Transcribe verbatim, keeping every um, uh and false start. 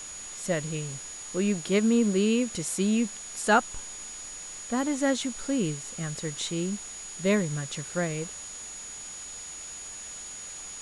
said he. "Will you give me leave to see you sup?" "That is as you please," answered she, very much afraid.